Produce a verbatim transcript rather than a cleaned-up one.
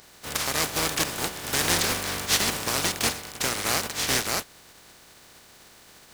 খারাপ হওয়ার জন্য ম্যানেজার সেই মালিকের যা রাগ সে রাগ